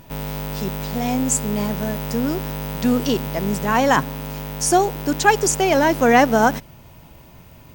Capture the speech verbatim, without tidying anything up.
He plans never to do it. That means die lah. So to try to stay alive forever,